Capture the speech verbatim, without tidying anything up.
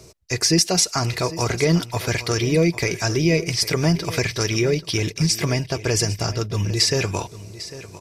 Ekzistas ankaŭ orgen-ofertorioj kaj aliaj instrument-ofertorioj kiel instrumenta prezentado dum diservo.